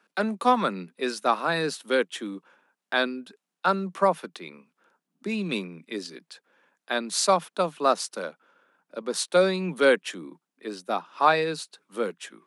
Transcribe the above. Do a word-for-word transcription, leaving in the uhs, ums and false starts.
Uncommon is the highest virtue, and unprofiting. Beaming is it, and soft of luster. A bestowing virtue is the highest virtue.